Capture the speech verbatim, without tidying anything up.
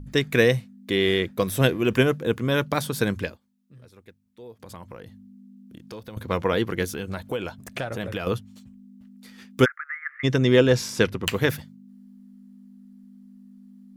gente cree que cuando son, el, primer, el primer paso es ser empleado. Es lo que todos pasamos por ahí. Y todos tenemos que pasar por ahí porque es una escuela, claro, ser claro. empleados. Pero el siguiente nivel es ser tu propio jefe.